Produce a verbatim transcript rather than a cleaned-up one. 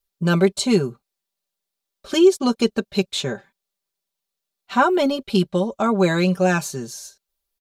Number two. Please look at the picture. How many people are wearing glasses?